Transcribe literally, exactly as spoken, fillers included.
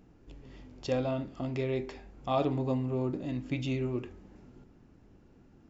Jalan Anggerek, Arumugam Road and Fiji Road.